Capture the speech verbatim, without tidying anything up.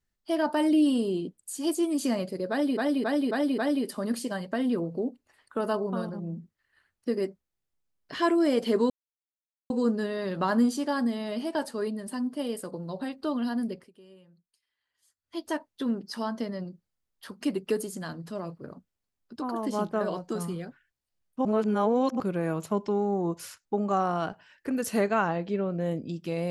해가 빨리, 해지는 시간이 되게 빨리, 빨리, 빨리, 빨리, 빨리, 저녁 시간이 빨리 오고, 그러다 어, 보면은 되게 하루의 대부분을, 많은 시간을 해가 져 있는 상태에서 뭔가 활동을 하는데 그게 살짝 좀 저한테는 좋게 느껴지진 않더라고요. 어, 맞아, 똑같으신가요? 맞아. 어떠세요? 저는 나도 그래요. 저도 뭔가, 근데 제가 알기로는 이게